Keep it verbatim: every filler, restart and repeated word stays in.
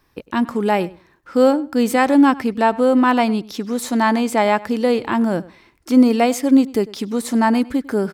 आंखौलाय, हो गैजा रोङाखैब्लाबो मालायनि खिबु सुनानै जायाखैलै आङो, दिनैलाय सोरनिथो खिबु सुनानै फैखो